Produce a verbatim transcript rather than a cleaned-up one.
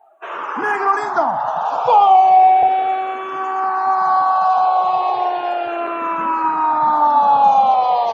Negro lindo. ¡Gol!